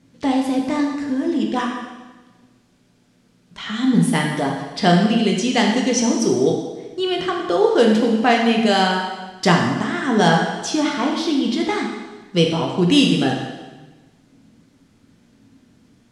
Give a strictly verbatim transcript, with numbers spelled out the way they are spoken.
待在蛋壳里边。他们三个成立了鸡蛋哥哥小组，因为他们都很崇拜那个长大了却还是一只蛋，为保护弟弟们